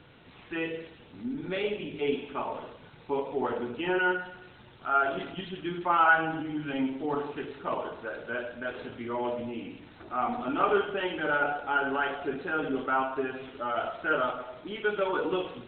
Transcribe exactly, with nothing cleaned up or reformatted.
six, maybe eight colors. But for a beginner, uh, you, you should do fine using four to six colors. That, that, that should be all you need. Um, another thing that I, I'd like to tell you about this uh, setup, even though it looks